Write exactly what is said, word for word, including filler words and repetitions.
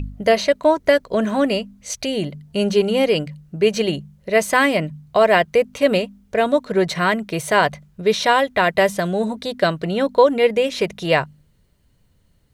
दशकों तक उन्होंने स्टील, इंजीनियरिंग, बिजली, रसायन और आतिथ्य में प्रमुख रुझान के साथ विशाल टाटा समूह की कंपनियों को निर्देशित किया।